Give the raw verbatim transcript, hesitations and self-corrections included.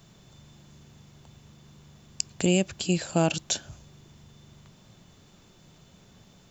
крепкий хард